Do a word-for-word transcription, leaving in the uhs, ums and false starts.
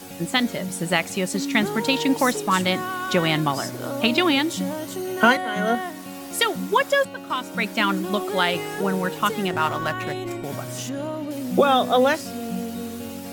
incentives, says Axios' transportation correspondent, Joanne Muller. Hey, Joanne. Hi, Nyla. So what does the cost breakdown look like when we're talking about electric school buses? Well, elect-